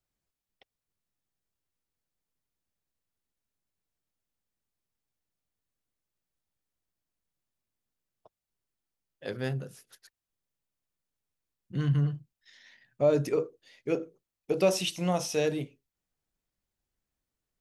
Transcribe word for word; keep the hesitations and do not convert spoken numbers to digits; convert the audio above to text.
É verdade. Uhum. Olha, eu, eu, eu tô assistindo uma série.